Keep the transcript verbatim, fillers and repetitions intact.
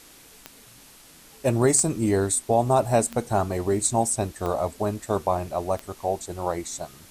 In recent years, Walnut has become a regional center of wind turbine electrical generation.